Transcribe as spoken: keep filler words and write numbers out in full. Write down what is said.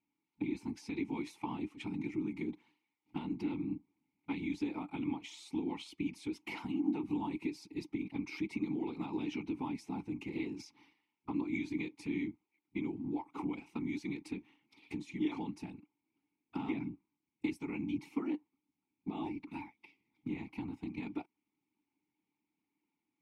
I use like Steady Voice five, which I think is really good, and um, I use it at a much slower speed, so it's kind of like it's it's being. I'm treating it more like that leisure device that I think it is. I'm not using it to, you know, work with. I'm using it to consume yeah. content. Um, yeah. Is there a need for it? Well, laid back. Yeah, kind of thing. Yeah, but